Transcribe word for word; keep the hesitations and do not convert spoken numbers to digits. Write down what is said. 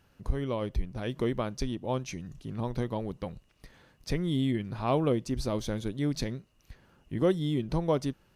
區內團體舉辦職業安全健康推廣活動，請議員考慮接受上述邀請。如果議員通過接